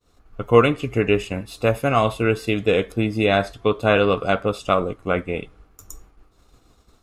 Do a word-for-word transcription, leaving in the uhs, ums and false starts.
According to tradition, Stephen also received the ecclesiastical title of Apostolic Legate.